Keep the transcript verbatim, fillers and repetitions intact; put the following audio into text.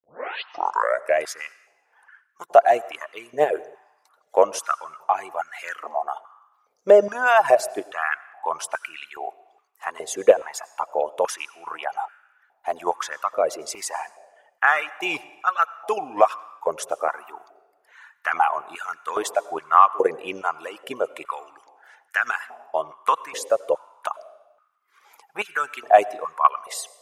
Ryökäisee. Mutta äitiä ei näy. Konsta on aivan hermona. Me myöhästytään, Konsta kiljuu. Hänen sydämensä takoo tosi hurjana. Hän juoksee takaisin sisään. Äiti, ala tulla, Konsta karjuu. Tämä on ihan toista kuin naapurin Innan leikkimökkikoulu. Tämä on totista totta. Vihdoinkin äiti on valmis.